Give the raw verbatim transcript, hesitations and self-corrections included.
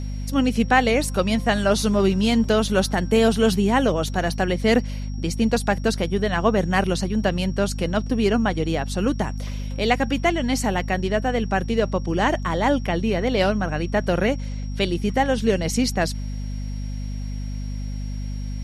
municipales comienzan los movimientos, los tanteos, los diálogos para establecer distintos pactos que ayuden a gobernar los ayuntamientos que no obtuvieron mayoría absoluta. En la capital leonesa, la candidata del Partido Popular a la alcaldía de León, Margarita Torre, felicita a los leonesistas